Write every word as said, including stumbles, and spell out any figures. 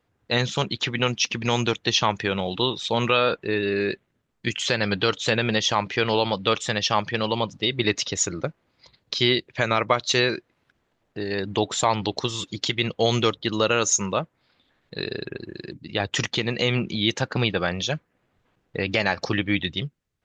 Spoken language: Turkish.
En son iki bin on üç iki bin on dörtte şampiyon oldu. Sonra e, üç sene mi dört sene mi ne şampiyon olamadı. Dört sene şampiyon olamadı diye bileti kesildi. Ki Fenerbahçe e, doksan dokuz iki bin on dört yılları arasında e, yani Türkiye'nin en iyi takımıydı bence. E, genel kulübüydü diyeyim.